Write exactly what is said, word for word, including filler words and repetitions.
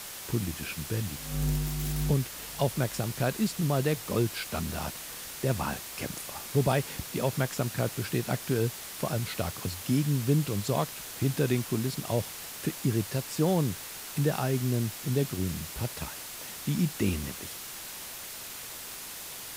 politischen Berlin. Und Aufmerksamkeit ist nun mal der Goldstandard der Wahlkämpfer. Wobei die Aufmerksamkeit besteht aktuell vor allem stark aus Gegenwind und sorgt hinter den Kulissen auch für Irritation in der eigenen, in der Grünen Partei. Die Idee nämlich,